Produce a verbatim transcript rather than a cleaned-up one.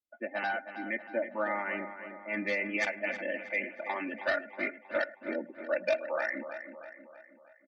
to have to mix that brine, and then you have to have the tanks on the truck to, truck to be able to spread that brine.